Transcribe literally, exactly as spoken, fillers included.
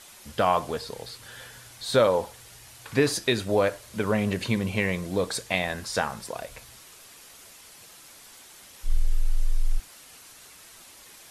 dog whistles. So this is what the range of human hearing looks and sounds like.